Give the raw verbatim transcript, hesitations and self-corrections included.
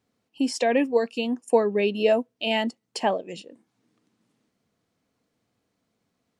He started working for radio and television.